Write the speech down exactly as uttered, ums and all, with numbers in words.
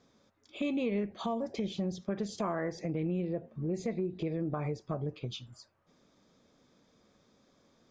He needed politicians for the stars and they needed the publicity given by his publications.